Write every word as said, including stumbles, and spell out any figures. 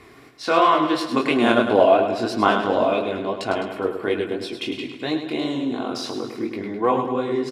So I'm just looking at a blog. This is my blog, and no time for creative and strategic thinking, uh, Solid Freaking Roadways.